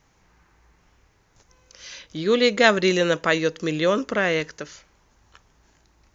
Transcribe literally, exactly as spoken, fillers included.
юлия гаврилина поет миллион проектов